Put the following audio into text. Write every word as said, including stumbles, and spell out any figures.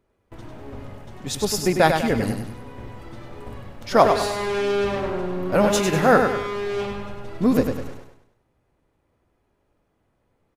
You're supposed to be back here, man. Troubles. I don't want you to get hurt. Move it.